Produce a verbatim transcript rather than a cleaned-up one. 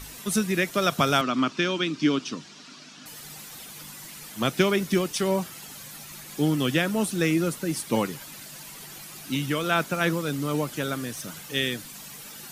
Entonces directo a la palabra, Mateo veintiocho. Mateo veintiocho, uno. Ya hemos leído esta historia y yo la traigo de nuevo aquí a la mesa. Eh,